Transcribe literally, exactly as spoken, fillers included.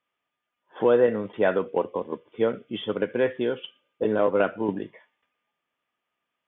Fue denunciado por corrupción y sobreprecios en la obra pública.